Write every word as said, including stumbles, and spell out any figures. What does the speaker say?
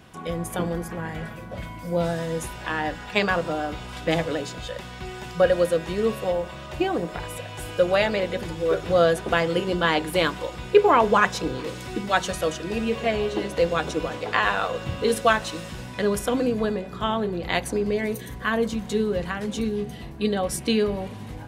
in someone's life was I came out of a bad relationship, but it was a beautiful healing process. The way I made a difference was by leading by example. People are watching you. People watch your social media pages, they watch you while you're out, they just watch you. And there was so many women calling me, asking me, Mary, how did you do it? How did you, you know, still